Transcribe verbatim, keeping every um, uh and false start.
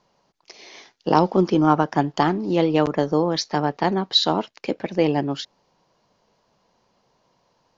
L'au continuava cantant i el llaurador estava tan absort que perdé la noció.